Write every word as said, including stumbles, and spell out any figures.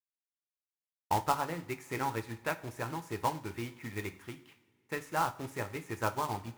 En parallèle d'excellents résultats concernant ses ventes de véhicules électriques, Tesla a conservé ses avoirs en Bitcoin.